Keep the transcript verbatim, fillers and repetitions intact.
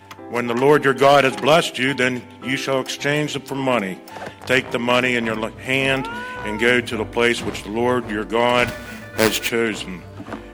When the Lord your God has blessed you, then you shall exchange them for money. Take the money in your hand and go to the place which the Lord your God has chosen.